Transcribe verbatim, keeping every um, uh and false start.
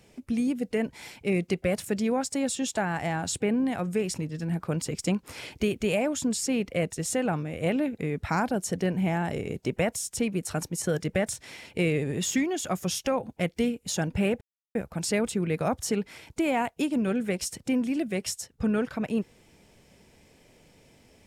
blive ved den øh, debat, for det er jo også det, jeg synes, der er spændende og væsentligt i den her kontekst. Ikke? Det, det er jo sådan set, at selvom alle øh, parter til den her øh, debat, tv-transmitterede debat, øh, synes at forstå, at det Søren Pape og Konservative lægger op til, det er ikke nulvækst, det er en lille vækst på nul komma en